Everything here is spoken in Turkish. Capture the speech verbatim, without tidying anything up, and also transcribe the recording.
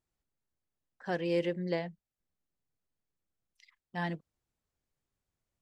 kariyerimle, yani